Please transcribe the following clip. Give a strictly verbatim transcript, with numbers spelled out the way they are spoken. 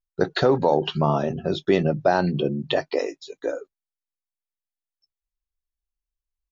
The cobalt mine has been abandoned decades ago.